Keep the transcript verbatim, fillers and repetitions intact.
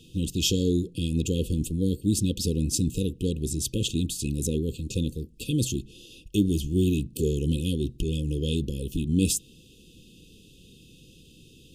Now to the show on the drive home from work. A recent episode on synthetic blood was especially interesting as I work in clinical chemistry. It was really good. I mean, I was blown away by it. If you missed